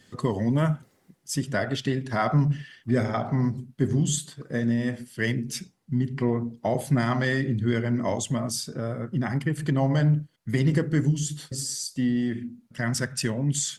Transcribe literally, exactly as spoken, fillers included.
Corona sich dargestellt haben. Wir haben bewusst eine Fremdmittelaufnahme in höherem Ausmaß äh, in Angriff genommen. Weniger bewusst ist die Transaktions-